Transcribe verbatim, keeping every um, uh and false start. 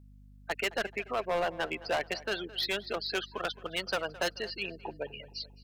Aquest article vol analitzar aquestes opcions i els seus corresponents avantatges i inconvenients.